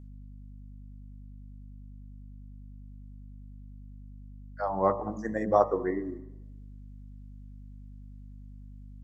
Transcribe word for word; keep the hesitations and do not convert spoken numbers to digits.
क्या हुआ? कौन सी नई बात हो गई?